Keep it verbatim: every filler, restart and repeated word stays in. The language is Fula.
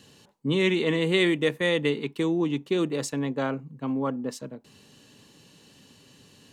Nyiri ene heewi defeede e kewuuji kewɗi e Sénégal ngam waɗde sadaka.